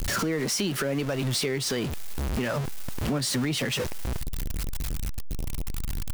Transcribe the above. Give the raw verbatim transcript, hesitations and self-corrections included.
clear to see for anybody who seriously, you know, wants to research it.